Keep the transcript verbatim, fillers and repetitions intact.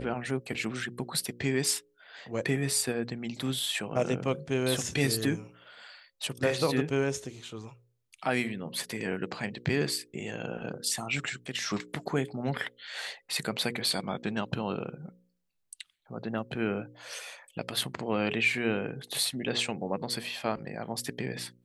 un jeu auquel je jouais beaucoup, c'était P E S. Ouais. P E S euh, deux mille douze sur, à l'époque, euh, P E S, sur P S deux. Sur P S deux. L'âge d'or de P E S, c'était quelque chose. Hein. Ah oui, oui, non, c'était euh, le prime de P E S. Et euh, c'est un jeu que, auquel je jouais beaucoup avec mon oncle. Et c'est comme ça que ça m'a donné un peu, euh, ça m'a donné un peu euh, la passion pour euh, les jeux euh, de simulation. Bon, maintenant c'est FIFA, mais avant c'était P E S.